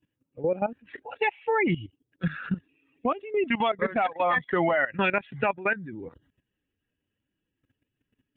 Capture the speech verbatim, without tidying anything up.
What happened? What's that free? Why do you need to work this out while I'm still wearing it? No, that's a double-ended one.